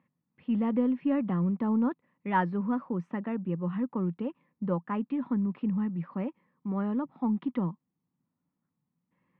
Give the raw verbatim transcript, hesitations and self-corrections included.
ফিলাডেলফিয়াৰ ডাউনটাউনত ৰাজহুৱা শৌচাগাৰ ব্যৱহাৰ কৰোঁতে ডকাইতিৰ সন্মুখীন হোৱাৰ বিষয়ে মই অলপ শংকিত।